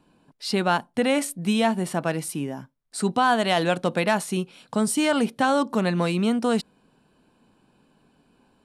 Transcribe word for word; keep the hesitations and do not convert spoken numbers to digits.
Lleva tres días desaparecida. Su padre, Alberto Perazzi, consigue el listado con el movimiento de